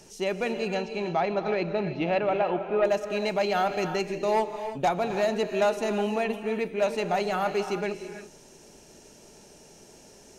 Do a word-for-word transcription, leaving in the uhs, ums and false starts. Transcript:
Seven की gun skin भाई मतलब एकदम जहर वाला ओपी वाला स्किन है भाई। यहाँ पे देख सकते हो डबल रेंज प्लस है, मूवमेंट स्पीड भी प्लस है भाई। यहाँ पे सेवन